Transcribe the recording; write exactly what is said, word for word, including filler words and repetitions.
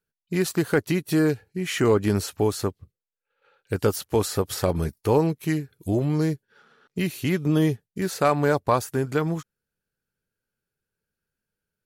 Если хотите, еще один способ. Этот способ самый тонкий, умный, ехидный и самый опасный для мужчин.